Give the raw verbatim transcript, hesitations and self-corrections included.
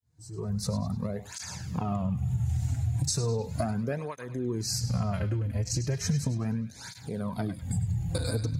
and so on, right? Um, so and then what I do is uh, I do an edge detection. So when you know I at the